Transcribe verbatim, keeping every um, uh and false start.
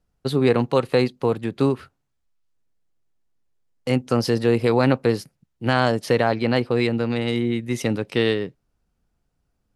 lo subieron por Facebook, por YouTube. Entonces yo dije, bueno, pues nada, será alguien ahí jodiéndome y diciendo que,